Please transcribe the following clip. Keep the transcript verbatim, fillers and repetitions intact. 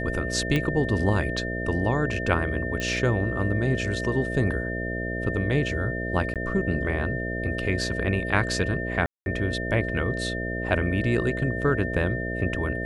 with unspeakable delight the large diamond which shone on the Major's little finger, for the Major, like a prudent man, in case of any accident happening to his banknotes, had immediately converted them into an